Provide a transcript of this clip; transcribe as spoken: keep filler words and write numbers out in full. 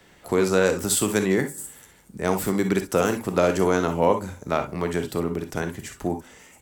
coisa The Souvenir. É um filme britânico da Joanna Hogg, uma diretora britânica, tipo...